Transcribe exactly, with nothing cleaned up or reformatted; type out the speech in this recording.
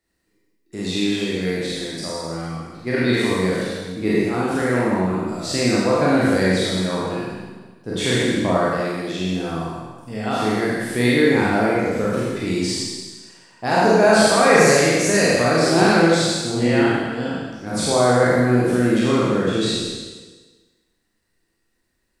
is usually a great experience all around. You get a beautiful gift. You get the unforgettable moment of seeing the look on their face when they open it. The tricky part, Dave, as you know. Yeah. Figure, figuring out how to get the perfect piece at the best price. I hate to say it, price matters. Yeah, yeah. That's why I recommend it for any joint purchase.